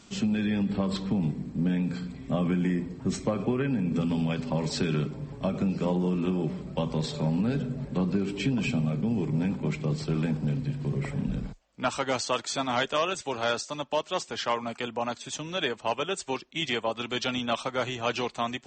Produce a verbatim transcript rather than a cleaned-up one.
Շների ընթացքում մենք ավելի հստակորեն ենք դնում այդ հարցերը ակնկալելով պատասխաններ, դա դեռ չի նշանակում, որ մենք կոշտացրել ենք մեր դիրքորոշումները։ Նախագահ Սարգսյանը հայտարարեց, որ Հայաստանը պատրաստ է շարունակել բանակցությունները եւ հավելեց, որ իր եւ Ադրբեջանի նախագահի հաջորդ հանդիպումը